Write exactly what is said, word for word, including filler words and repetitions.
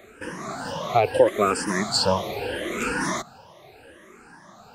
I had pork last night, so